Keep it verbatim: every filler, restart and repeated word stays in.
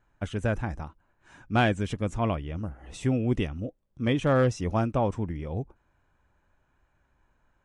实在太大。麦子是个糙老爷们儿，胸无点墨，没事儿喜欢到处旅游。